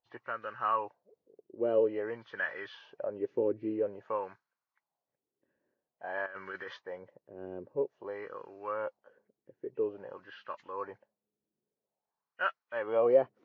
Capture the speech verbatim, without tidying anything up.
depend on how well your internet is on your four G on your phone. Um, with this thing, um, hopefully it'll work. If it doesn't, it'll just stop loading. Oh, there we go. Yeah,